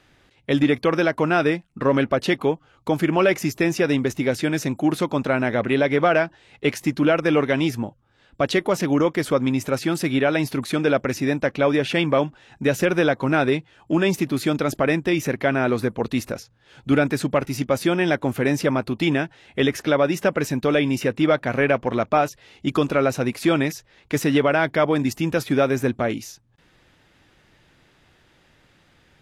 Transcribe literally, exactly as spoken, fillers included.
El director de la CONADE, Rommel Pacheco, confirmó la existencia de investigaciones en curso contra Ana Gabriela Guevara, extitular del organismo. Pacheco aseguró que su administración seguirá la instrucción de la presidenta Claudia Sheinbaum de hacer de la CONADE una institución transparente y cercana a los deportistas. Durante su participación en la conferencia matutina, el exclavadista presentó la iniciativa Carrera por la Paz y contra las Adicciones, que se llevará a cabo en distintas ciudades del país.